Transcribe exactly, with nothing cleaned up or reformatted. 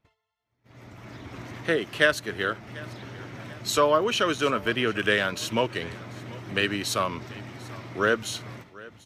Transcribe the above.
Hey, Casket here. So I wish I was doing a video today on smoking, maybe some ribs,